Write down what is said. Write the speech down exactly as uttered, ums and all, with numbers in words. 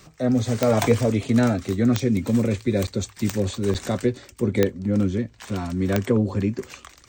hemos sacado la pieza original, que yo no sé ni cómo respira estos tipos de escape, porque yo no sé, o sea, mirad qué agujeritos.